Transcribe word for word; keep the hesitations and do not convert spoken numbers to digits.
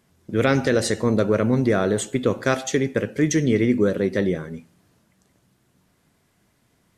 Durante la seconda guerra mondiale ospitò carceri per prigionieri di guerra italiani.